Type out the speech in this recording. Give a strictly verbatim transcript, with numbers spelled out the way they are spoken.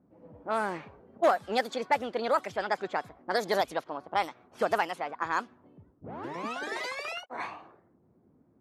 Ой. О, у меня тут через пять минут тренировка, все, надо отключаться. Надо же держать себя в тонусе, правильно? Все, давай, на связи. Ага.